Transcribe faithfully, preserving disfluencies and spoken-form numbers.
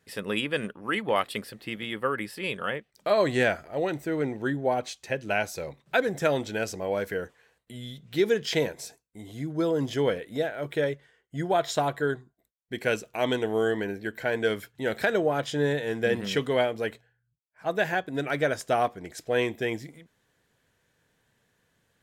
recently, even rewatching some T V you've already seen, right? Oh, yeah. I went through and rewatched Ted Lasso. I've been telling Janessa, my wife here, give it a chance. You will enjoy it. Yeah, okay. You watch soccer because I'm in the room and you're kind of, you know, kind of watching it, and then mm-hmm. she'll go out and be like, how'd that happen? Then I got to stop and explain things.